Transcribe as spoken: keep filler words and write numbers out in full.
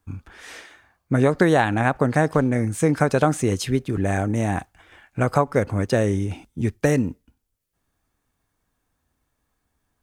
มายกตัวอย่างนะครับคนไข้คนหนึ่งซึ่งเขาจะต้องเสียชีวิตอยู่แล้วเนี่ยแล้วเขาเกิดหัวใจหยุดเต้น